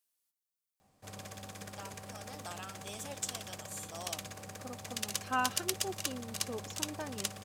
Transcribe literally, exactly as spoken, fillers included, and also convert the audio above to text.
남편은 나랑 네 살 차이가 났어. 그렇구나. 다 한국인 조, 성당이었어?